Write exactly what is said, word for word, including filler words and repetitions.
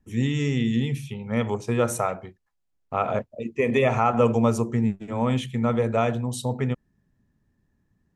vi, enfim, né? Você já sabe. A, a entender errado algumas opiniões que, na verdade, não são opiniões.